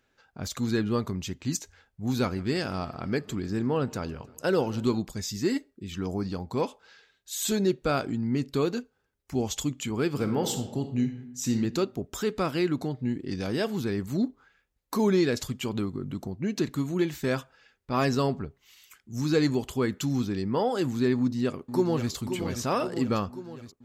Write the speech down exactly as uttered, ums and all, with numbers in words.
à ce que vous avez besoin comme checklist, vous arrivez à, à mettre tous les éléments à l'intérieur. Alors, je dois vous préciser, et je le redis encore, ce n'est pas une méthode pour structurer vraiment son contenu. C'est une méthode pour préparer le contenu. Et derrière, vous allez vous coller la structure de, de contenu telle que vous voulez le faire. Par exemple, vous allez vous retrouver avec tous vos éléments et vous allez vous dire comment je vais structurer ça. Et ben,